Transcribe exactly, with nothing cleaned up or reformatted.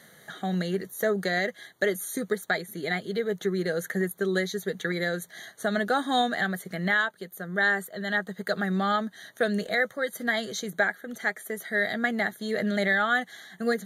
homemade. It's so good, but it's super spicy, and I eat it with Doritos because it's delicious with Doritos. So I'm gonna go home and I'm gonna take a nap, get some rest, and then I have to pick up my mom from the airport tonight. She's back from Texas, her and my nephew, and later on I'm going to